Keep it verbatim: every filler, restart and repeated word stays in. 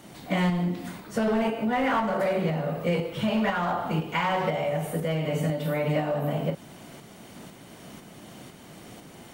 And so when it went out on the radio, it came out the ad day. That's the day they sent it to radio, and they